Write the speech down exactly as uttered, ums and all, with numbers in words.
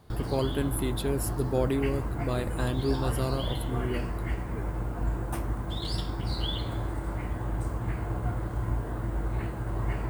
Metropolitan features the bodywork by Andrew Mazzara of New York.